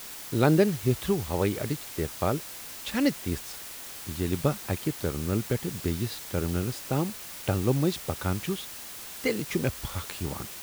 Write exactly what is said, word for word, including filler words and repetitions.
لندن ہیتھرو ہوٲیی اڈٕچ دیکھ بھال چھنہٕ تژھ ییٚلہ بہٕ اکہ ٹرمینل پیٹھٕ بیٚیس ٹرمینلس تام ٹنلو مٔنٛزۍ پکان چھس تیٚلہ چھ مےٚ پھکھ یوان۔